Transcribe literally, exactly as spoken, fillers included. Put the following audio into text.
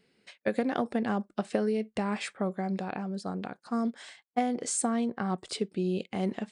You're going to open up affiliate dash program dot amazon dot com and sign up to be an